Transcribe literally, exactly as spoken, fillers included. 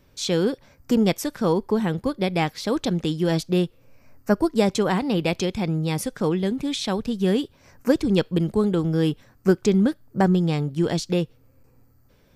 sử, kim ngạch xuất khẩu của Hàn Quốc đã đạt sáu trăm tỷ đô la, và quốc gia châu Á này đã trở thành nhà xuất khẩu lớn thứ sáu thế giới, với thu nhập bình quân đầu người vượt trên mức ba mươi nghìn đô la.